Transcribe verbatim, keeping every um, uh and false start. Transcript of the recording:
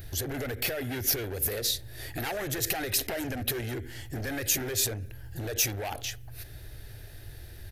So we're going to carry you through with this. And I want to just kind of explain them to you and then let you listen and let you watch.